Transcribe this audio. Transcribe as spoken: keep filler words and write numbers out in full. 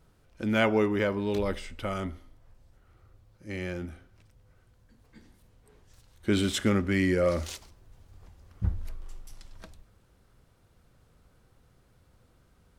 And that way we have a little extra time. And because it's going to be uh,